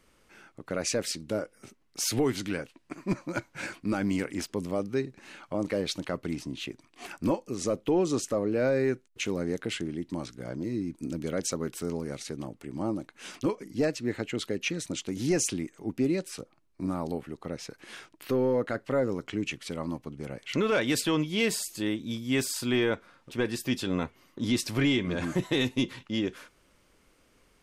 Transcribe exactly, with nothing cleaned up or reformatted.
У карася всегда свой взгляд на мир из-под воды. Он, конечно, капризничает. Но зато заставляет человека шевелить мозгами и набирать с собой целый арсенал приманок. Ну, я тебе хочу сказать честно, что если упереться на ловлю карася, то, как правило, ключик все равно подбираешь. Ну да, если он есть, и если у тебя действительно есть время mm-hmm. и